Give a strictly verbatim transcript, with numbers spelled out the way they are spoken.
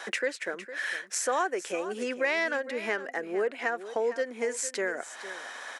Tristram saw the king, he ran unto him and would have holden his stirrup.